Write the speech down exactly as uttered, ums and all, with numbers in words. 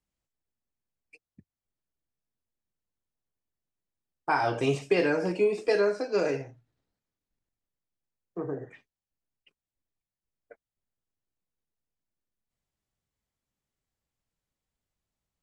Ah, eu tenho esperança que o Esperança ganhe.